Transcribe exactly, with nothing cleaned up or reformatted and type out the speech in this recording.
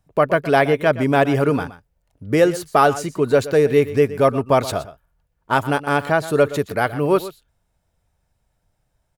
पटक लागेका बिमारीहरूमा बेल्स पाल्सीको जस्तै रेखदेख गर्नुपर्छ। आफ्ना आँखा सुरक्षित राख्नुहोस्।